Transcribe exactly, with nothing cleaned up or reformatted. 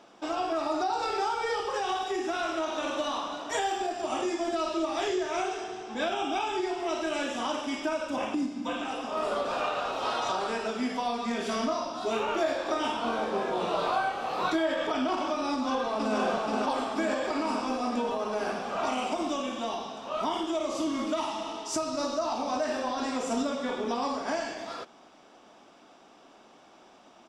सल्लल्लाहु अलैहि वसल्लम के गुलाम हैं।